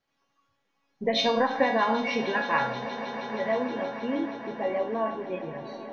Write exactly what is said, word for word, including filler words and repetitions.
Deixeu refredar un xic la carn, talleu-hi el fil i talleu-la a rodelles.